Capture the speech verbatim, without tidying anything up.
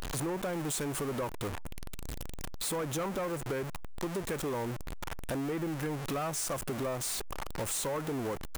There was no time to send for the doctor. So I jumped out of bed, put the kettle on, and made him drink glass after glass of salt and water.